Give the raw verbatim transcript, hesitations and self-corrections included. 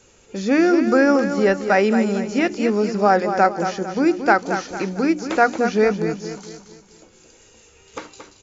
Жил-был дед по имени Дед, его звали так уж и быть, так уж и быть, так уже быть.